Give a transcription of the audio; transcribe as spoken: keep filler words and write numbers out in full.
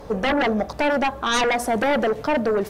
الدولة المقترضة على سداد القرض والفلوس